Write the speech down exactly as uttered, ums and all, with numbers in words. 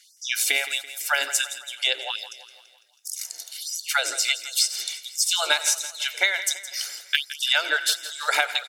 you know, family and friends, and you get what? Presents. He's still in that stage of parenting. The younger, you were having to